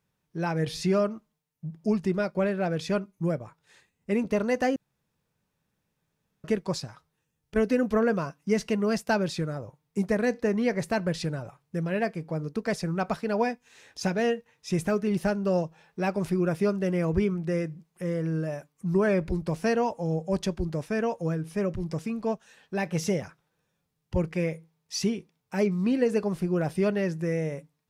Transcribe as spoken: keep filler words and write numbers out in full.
la versión última, cuál es la versión nueva. En internet hay cualquier cosa, pero tiene un problema y es que no está versionado. Internet tenía que estar versionada, de manera que cuando tú caes en una página web, saber si está utilizando la configuración de NeoBeam de el nueve punto cero o ocho punto cero o el cero punto cinco, la que sea. Porque sí, hay miles de configuraciones de